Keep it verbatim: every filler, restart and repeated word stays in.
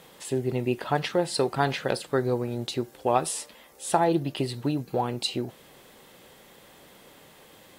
This is going to be contrast, so contrast we're going into plus side because we want to